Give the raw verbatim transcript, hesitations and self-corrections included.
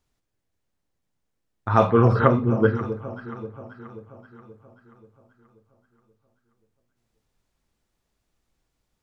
Ajá, pero los cantos de...